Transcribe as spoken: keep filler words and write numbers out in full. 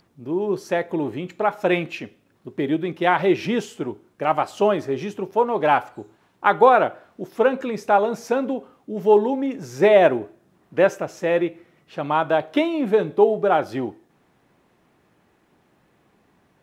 do século vinte para frente, do período em que há registro, gravações, registro fonográfico. Agora, o Franklin está lançando o volume zero desta série chamada Quem Inventou o Brasil?